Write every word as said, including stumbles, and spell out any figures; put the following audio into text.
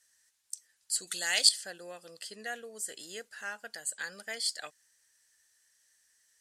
Zugleich verloren kinderlose Ehepaare das Anrecht auf